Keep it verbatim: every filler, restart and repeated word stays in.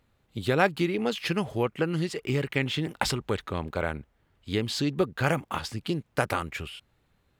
یلاگیری منٛز چھنہٕ ہوٹلن ہنٛز اییر کنڈیشنگ اصل پٲٹھۍ کٲم کران، ییٚمہ سۭتۍ بہٕ گرم آسنہٕ کنۍ تتان چھس۔